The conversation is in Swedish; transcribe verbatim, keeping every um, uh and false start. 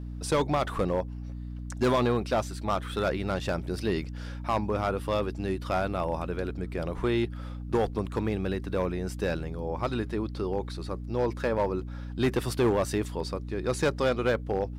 såg matchen och det var nog en klassisk match sådär innan Champions League. Hamburg hade för övrigt ny tränare och hade väldigt mycket energi. Dortmund kom in med lite dålig inställning och hade lite otur också. Så att noll tre var väl lite för stora siffror. Så att jag, jag sätter ändå det på